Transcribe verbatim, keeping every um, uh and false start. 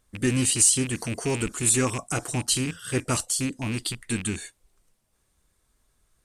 Bénéficier du concours de plusieurs apprentis répartis en équipes de deux.